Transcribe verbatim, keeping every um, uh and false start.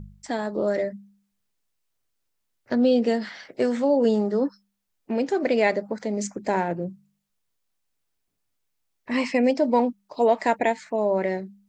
Tá, agora. Amiga, eu vou indo. Muito obrigada por ter me escutado. Ai, foi muito bom colocar pra fora.